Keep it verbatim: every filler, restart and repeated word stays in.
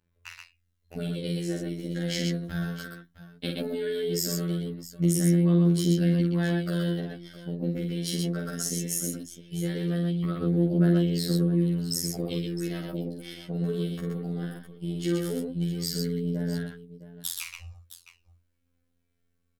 Kwenyereza International Park erikumira ebisolo lisangibwa mu bukiikaddyo bwa Uganda okumpi n'ekibuga Kasese era limanyiddwa olw'okubala ebisolo by'omu nsiko ebiwerako omuli empologoma, enjovu n'ebisolo ebirala.